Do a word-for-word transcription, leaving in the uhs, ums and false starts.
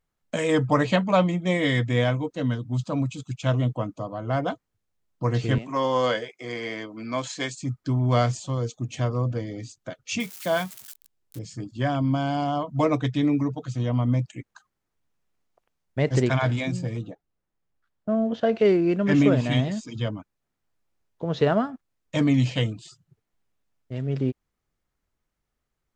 Eh, por ejemplo, a mí de, de algo que me gusta mucho escuchar en cuanto a balada, por Sí. ejemplo, eh, eh, no sé si tú has o- escuchado de esta chica que se llama, bueno, que tiene un grupo que se llama Metric, es Metric. Mm, canadiense ella, no, vos sabés que no me Emily suena, Hayes ¿eh? se llama, ¿Cómo se llama? Emily Hayes. Emily.